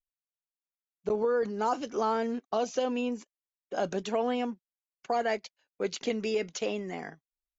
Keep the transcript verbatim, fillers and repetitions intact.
The word naphthalene also means a petroleum product which can be obtained there.